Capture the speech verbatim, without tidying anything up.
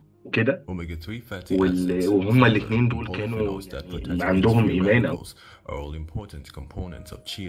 وكده، وال... وهما الاثنين دول كانوا يعني عندهم ايمان. أو